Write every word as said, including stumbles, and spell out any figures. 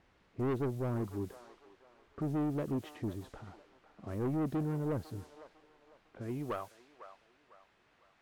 Here's a wide wood. Prithee, let each choose his path. I owe you a dinner and a lesson. Fare ye well.